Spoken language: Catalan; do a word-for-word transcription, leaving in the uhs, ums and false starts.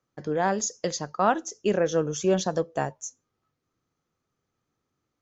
naturals, els acords i resolucions adoptats.